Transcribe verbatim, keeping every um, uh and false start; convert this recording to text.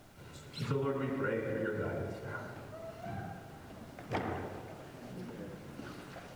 So Lord, we pray for your guidance now.